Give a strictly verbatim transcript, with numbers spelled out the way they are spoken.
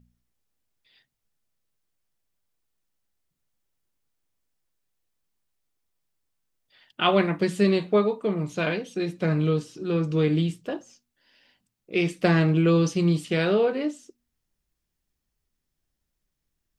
Ah, bueno, pues en el juego, como sabes, están los, los duelistas, están los iniciadores.